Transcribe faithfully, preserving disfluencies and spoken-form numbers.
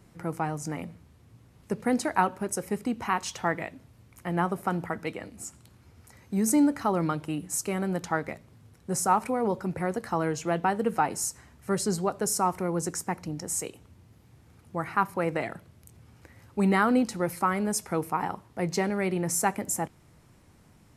profile's name. The printer outputs a fifty patch target, and now the fun part begins. Using the Color Monkey, scan in the target. The software will compare the colors read by the device versus what the software was expecting to see. We're halfway there. We now need to refine this profile by generating a second set